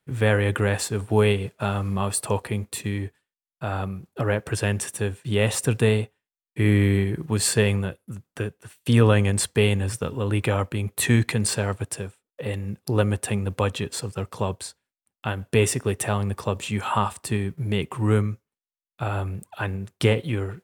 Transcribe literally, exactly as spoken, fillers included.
very aggressive way. Um, I was talking to um, a representative yesterday who was saying that the, the feeling in Spain is that La Liga are being too conservative in limiting the budgets of their clubs and basically telling the clubs you have to make room um, and get your